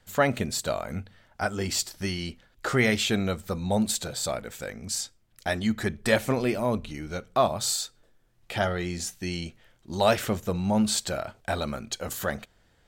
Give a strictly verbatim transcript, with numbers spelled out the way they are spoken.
Frankenstein, at least the creation of the monster side of things. And you could definitely argue that Us carries the life of the monster element of Frank.